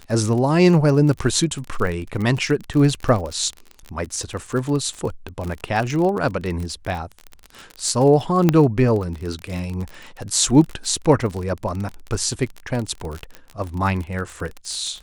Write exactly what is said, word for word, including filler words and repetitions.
as the lion, while in the pursuit of prey commensurate to his prowess, might set a frivolous foot upon a casual rabbit in his path, so Hondo Bill and his gang had swooped sportively upon the Pacific transport of Mynheer Fritz.